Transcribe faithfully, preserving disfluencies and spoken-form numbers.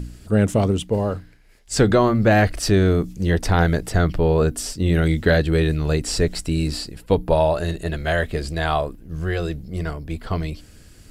grandfather's bar. So going back to your time at Temple, it's, you know, you graduated in the late sixties. Football in, in America is now really, you know, becoming